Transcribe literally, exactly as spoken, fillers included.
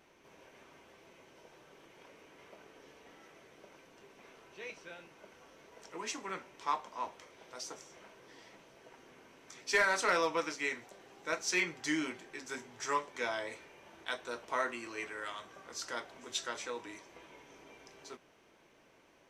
Jason. I wish it wouldn't pop up. That's the. Th See, yeah, that's what I love about this game. That same dude is the drunk guy at the party later on. That's Scott, with Scott Shelby. So.